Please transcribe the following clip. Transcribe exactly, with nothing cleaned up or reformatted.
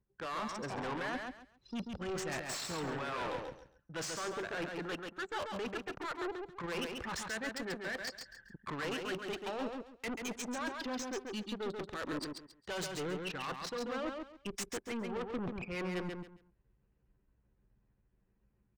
Goss as Nomad, he plays that so well. The songs that I like, like, first of all, makeup department, great, prosthetics and effects, great, like, they all, and it's not just that each of those departments does their job so well, it's that they work in tandem